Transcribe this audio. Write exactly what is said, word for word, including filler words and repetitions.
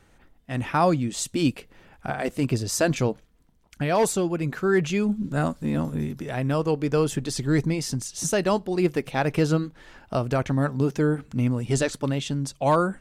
and how you speak, I think, is essential. I also would encourage you, well, you know, I know there'll be those who disagree with me, since since I don't believe the catechism of Doctor Martin Luther, namely his explanations, are